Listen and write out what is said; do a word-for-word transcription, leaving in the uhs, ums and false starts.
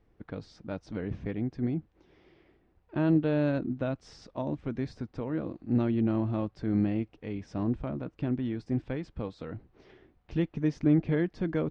because that's very fitting to me. And uh, that's all for this tutorial. Now you know how to make a sound file that can be used in FacePoser. Click this link here to go